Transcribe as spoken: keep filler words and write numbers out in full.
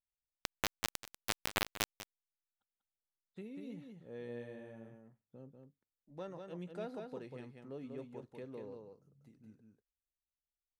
Sí, eh, bueno, en mi caso, por ejemplo, y yo por qué lo, di-